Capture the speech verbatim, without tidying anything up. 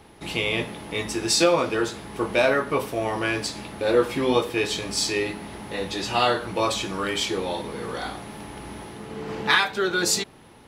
can into the cylinders for better performance, better fuel efficiency, and just higher combustion ratio all the way around. After the